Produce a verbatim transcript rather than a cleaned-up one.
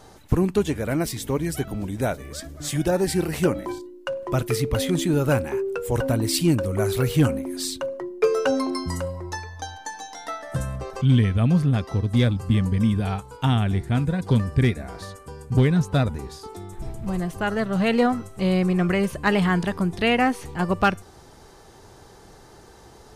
Pronto llegarán las historias de comunidades, ciudades y regiones. Participación ciudadana, fortaleciendo las regiones. Le damos la cordial bienvenida a Alejandra Contreras. Buenas tardes. Buenas tardes, Rogelio. Eh, mi nombre es Alejandra Contreras. Hago parte